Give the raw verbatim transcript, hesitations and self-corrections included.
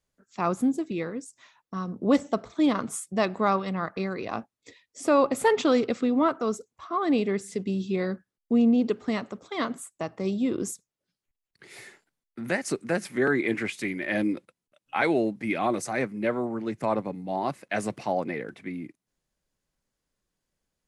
thousands of years um, with the plants that grow in our area. So essentially, if we want those pollinators to be here, we need to plant the plants that they use. That's that's very interesting. And I will be honest, I have never really thought of a moth as a pollinator, to be